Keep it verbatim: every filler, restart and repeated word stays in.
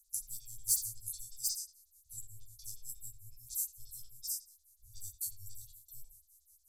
medio sumergidas, revoloteaban algunos pájaros de que México